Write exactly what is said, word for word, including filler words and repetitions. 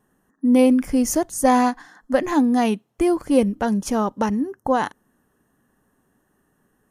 nên khi xuất gia vẫn hàng ngày tiêu khiển bằng trò bắn quạ.